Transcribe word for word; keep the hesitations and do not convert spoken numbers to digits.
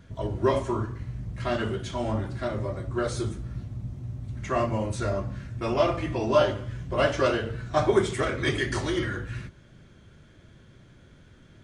a rougher kind of a tone. It's kind of an aggressive trombone sound that a lot of people like, but I try to, I always try to make it cleaner.